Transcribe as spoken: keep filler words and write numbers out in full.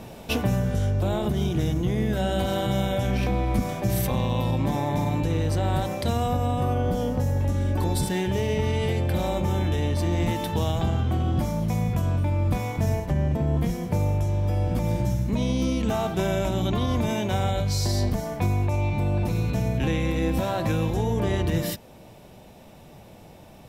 Parmi les nuages, formant des atolls, constellés comme les étoiles. Ni labeur, ni menace, les vagues roulent et défilent.